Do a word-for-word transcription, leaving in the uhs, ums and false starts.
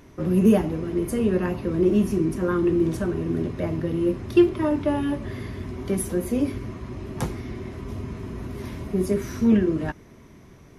भइदिहाल्यो भने चाहिँ यो राख्यो भने इजी हुन्छ, लाउन मिल्छ भनेर मैले प्याक गरेँ क्युट एउटा। त्यसपछि यो चाहिँ फुल लुगा